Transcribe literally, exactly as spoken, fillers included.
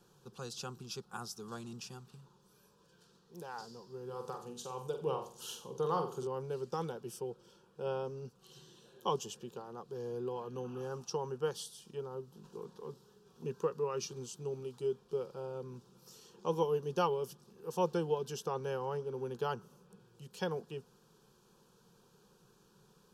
the Players' Championship as the reigning champion? Nah, not really. I don't think so. I've ne- well, I don't know, because I've never done that before. Um, I'll just be going up there like I normally am, trying my best. You know, I, I, my preparation's normally good, but um, I've got to hit my double. If, if I do what I've just done now, I ain't going to win a game. You cannot give